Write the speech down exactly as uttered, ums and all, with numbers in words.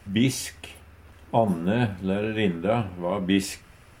Bisk. Anne Lerinda var bisk.